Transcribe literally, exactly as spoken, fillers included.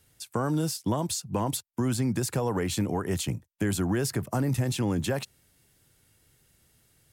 firmness, lumps, bumps, bruising, discoloration, or itching. There's a risk of unintentional injection.